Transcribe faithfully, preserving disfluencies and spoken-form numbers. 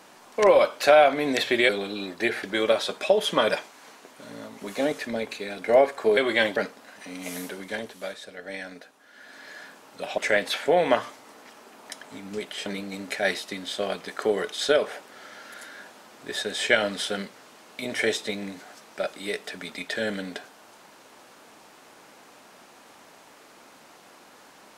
Alright, um, in this video, a little diff, we build us a pulse motor. Um, we're going to make our drive coil, we're going to and we're going to base it around the whole transformer, in which something encased inside the core itself. This has shown some interesting but yet to be determined